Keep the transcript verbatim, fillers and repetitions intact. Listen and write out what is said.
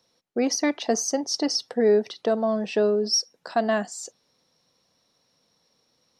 Research has since disproved Domengeaux's connasse.